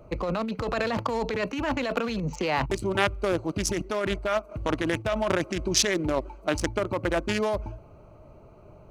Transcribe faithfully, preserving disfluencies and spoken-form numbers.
económico para las cooperativas de la provincia. Es un acto de justicia histórica porque le estamos restituyendo al sector cooperativo